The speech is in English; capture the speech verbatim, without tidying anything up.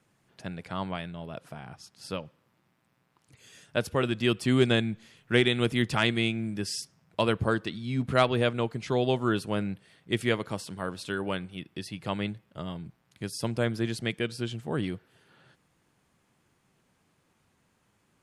tend to combine all that fast. So that's part of the deal too. And then right in with your timing, this other part that you probably have no control over is when, if you have a custom harvester, when he is he coming? Um, because sometimes they just make that decision for you.